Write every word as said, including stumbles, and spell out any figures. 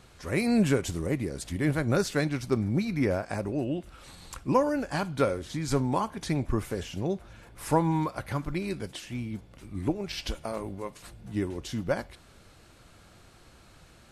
stranger to the radio studio, in fact, no stranger to the media at all, Lauren Abdo. She's a marketing professional from a company that she launched uh, a year or two back.